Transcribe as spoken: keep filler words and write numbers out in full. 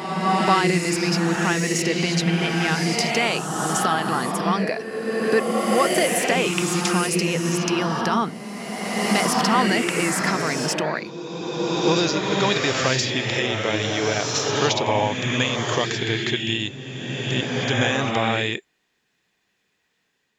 Biden is meeting with Prime Minister Benjamin Netanyahu today on the sidelines of UNGA. But what's at stake as he tries to get this deal done? Matt Spitalnik is covering the story. Well, there's going to be a price to be paid by the U S. First of all, the main crux of it could be the demand by